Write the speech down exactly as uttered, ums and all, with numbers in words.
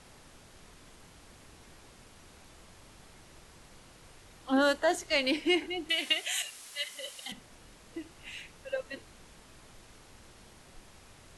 ああ、確かに。比べ